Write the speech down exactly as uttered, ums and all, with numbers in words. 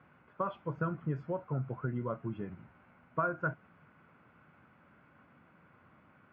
Twarz posępnie słodką pochyliła ku ziemi. W palcach